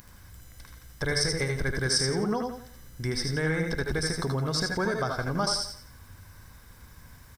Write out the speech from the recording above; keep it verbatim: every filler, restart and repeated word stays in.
trece entre trece, uno. diecinueve entre trece, como no se puede, baja nomás.